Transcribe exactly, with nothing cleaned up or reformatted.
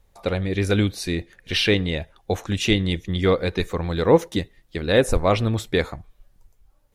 авторами резолюции решение о включении в нее этой формулировки является важным успехом.